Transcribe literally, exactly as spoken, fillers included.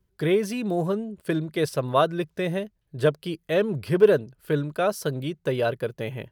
Crazy Mohan film के संवाद लिखते हैं, जबकि एम. घिबरन फ़िल्म का संगीत तैयार करते हैं।